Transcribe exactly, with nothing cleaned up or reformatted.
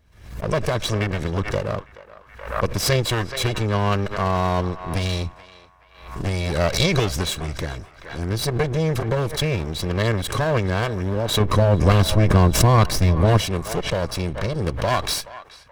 I'd like to actually maybe look that up. But the Saints are taking on um, the the uh, Eagles this weekend. And this is a big game for both teams. And the man who's calling that, and who also called last week on Fox, the Washington football team beating the Bucs.